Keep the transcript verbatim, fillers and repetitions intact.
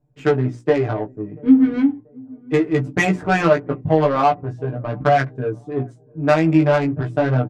sure they stay healthy. Mm-hmm. It, it's basically like the polar opposite of my practice. It's ninety-nine percent of